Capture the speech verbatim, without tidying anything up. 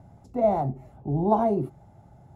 stand life